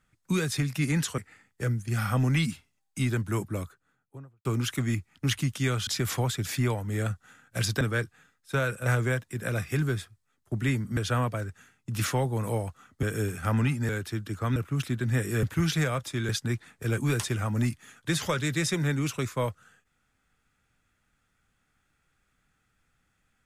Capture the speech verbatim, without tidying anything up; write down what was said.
udadtil give indtryk, jamen vi har harmoni i den blå blok. Så nu skal vi, nu skal I give os til at fortsætte fire år mere. Altså denne valg, så der har været et allerhelvedes problem med samarbejde i de foregående år med øh, harmonien øh, til det kommende. Pludselig den her, øh, pludselig herop til næsten ikke, eller udadtil harmoni. Det tror jeg, det, det er simpelthen et udtryk for,